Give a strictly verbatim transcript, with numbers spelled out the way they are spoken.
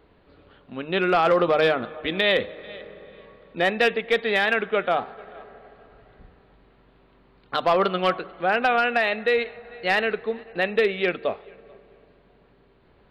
മുന്നിലുള്ള ആളോട് പറയാണ്, പിന്നെ നിന്റെ ടിക്കറ്റ് ഞാൻ എടുക്കട്ടോ. അപ്പൊ അവിടെ നിങ്ങോട്ട് വേണ്ട വേണ്ട, എന്റെ ഞാൻ എടുക്കും, നിന്റെ ഈ എടുത്തോ.